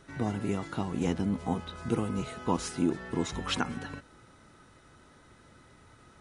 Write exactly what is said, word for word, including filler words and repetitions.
boravio kao jedan od brojnih gostiju ruskog štanda.